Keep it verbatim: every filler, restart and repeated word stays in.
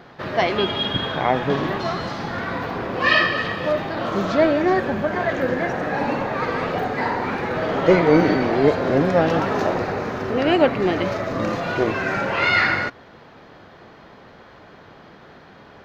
Dai Lucky. Ah, già era comportata la giornata. Eh, when when నువ్వే కొట్టు మరి.